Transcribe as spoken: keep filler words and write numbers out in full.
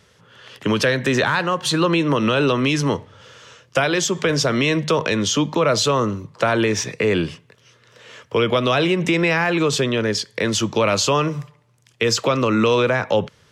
Y mucha gente dice, ah, no, pues es lo mismo. No es lo mismo. Tal es su pensamiento en su corazón, tal es él. Porque cuando alguien tiene algo, señores, en su corazón, es cuando logra obtener.